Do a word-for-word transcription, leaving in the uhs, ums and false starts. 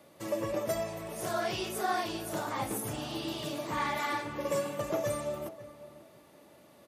تویی تویی تو هستی هرم